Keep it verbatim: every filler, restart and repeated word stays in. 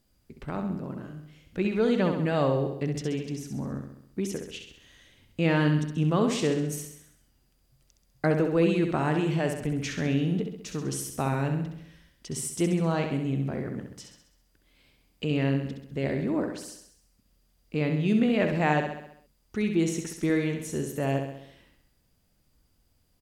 big problem going on. But you really don't know until you do some more research. And emotions are the way your body has been trained to respond to stimuli in the environment. And they are yours. And you may have had previous experiences that